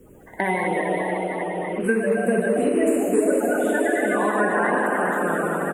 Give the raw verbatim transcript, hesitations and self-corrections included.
And the, the biggest, biggest question in all our lives comes from